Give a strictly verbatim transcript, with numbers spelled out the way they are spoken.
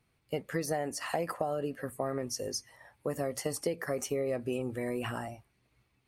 It presents high-quality performances, with artistic criteria being very high.